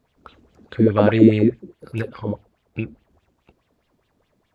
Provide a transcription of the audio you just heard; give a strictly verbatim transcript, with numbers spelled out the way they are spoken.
그 말이... 네, 어... 음...